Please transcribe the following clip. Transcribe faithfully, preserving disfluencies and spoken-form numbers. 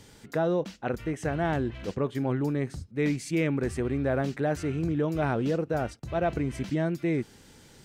Mercado artesanal. Los próximos lunes de diciembre se brindarán clases y milongas abiertas para principiantes.